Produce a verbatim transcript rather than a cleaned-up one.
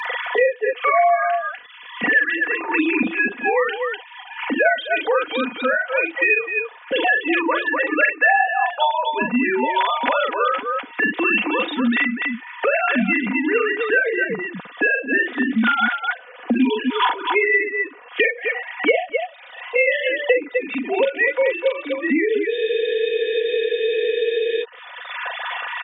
Is it here? Everything we use is for it. Yes, it works with perfectly too. Yes, you wish we like that. With you on whatever. This place looks for me. But I'm getting really excited. That this is not the most complicated. Yeah, yeah. It's sixty-four people to use.